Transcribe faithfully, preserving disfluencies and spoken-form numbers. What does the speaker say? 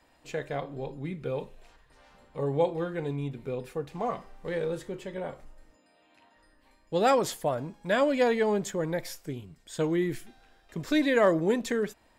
check out what we built or what we're going to need to build for tomorrow. Okay, let's go check it out. Well, that was fun. Now we got to go into our next theme. So we've completed our winter